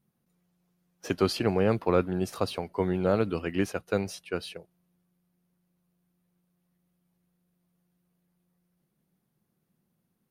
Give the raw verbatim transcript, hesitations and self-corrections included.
C'est aussi le moyen pour l'administration communale de régler certaines situations.